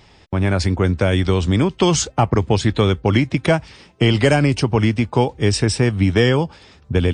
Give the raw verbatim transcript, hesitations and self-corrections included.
Mañana cincuenta y dos minutos. A propósito de política, el gran hecho político es ese video del